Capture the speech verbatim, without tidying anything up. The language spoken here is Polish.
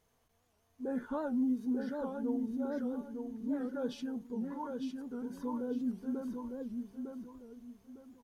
Mechanizm żadną miarą nie da się pogodzić z personalizmem.